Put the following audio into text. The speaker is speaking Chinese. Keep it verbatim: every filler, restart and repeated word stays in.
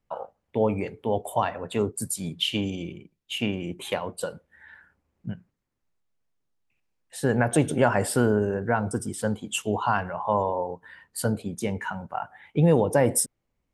多远多快，我就自己去去调整。嗯，是，那最主要还是让自己身体出汗，然后身体健康吧。因为我在